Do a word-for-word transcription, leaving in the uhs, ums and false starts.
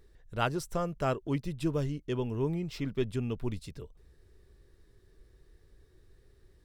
রাজস্থান তার ঐতিহ্যবাহী এবং রঙিন শিল্পের জন্য পরিচিত।